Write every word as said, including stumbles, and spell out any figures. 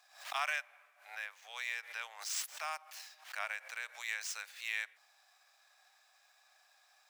are nevoie de un stat care trebuie să fie